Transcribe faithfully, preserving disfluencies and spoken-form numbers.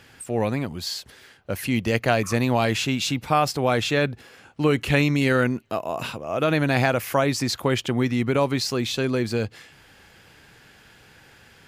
for, I think it was a few decades anyway. She she passed away. She had leukemia, and uh, I don't even know how to phrase this question with you, but obviously she leaves a